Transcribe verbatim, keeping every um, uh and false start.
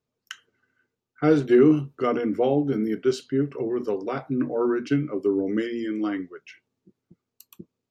Hasdeu got involved in the dispute over the Latin origin of the Romanian language.